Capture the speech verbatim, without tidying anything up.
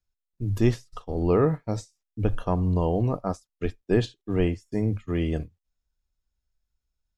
This colour has become known as British racing green.